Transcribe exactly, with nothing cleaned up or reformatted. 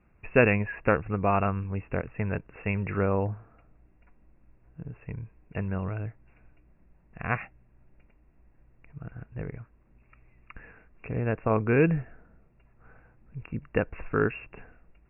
settings, start from the bottom, we start seeing that same drill, the same end mill rather. Ah, come on, there we go. Okay, that's all good. Keep depth first.